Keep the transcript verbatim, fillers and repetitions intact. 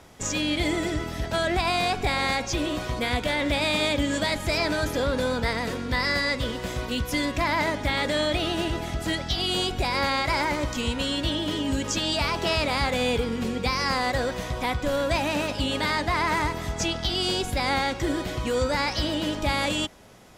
知る俺たち流れる汗もそのままにいつかたどり着いたら君に打ち明けられるだろう。たとえ今は小さく弱い太陽